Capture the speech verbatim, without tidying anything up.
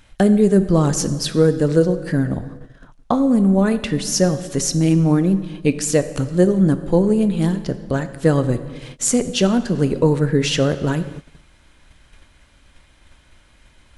Under the blossoms rode the Little Colonel, all in white herself this May morning, except the little Napoleon hat of black velvet set jauntily over her short light